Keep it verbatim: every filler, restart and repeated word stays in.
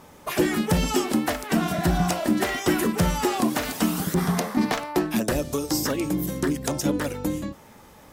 هلا بالصيف والكم سمر